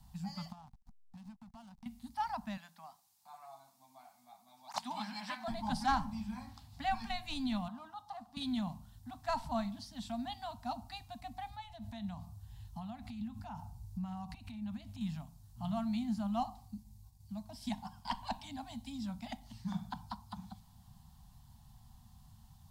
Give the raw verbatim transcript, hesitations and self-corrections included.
Je ne peux pas. Mais je peux pas la quitter. Tu t'en rappelles, toi? Tu, je connais que ça. Pleu plevigno, le trepigno, le café, le stesso, mais non, ok, perché per me è peno. Allora che Luca, ma ok che non vetiso. Allora means lo, lo così, che non vetiso, ok?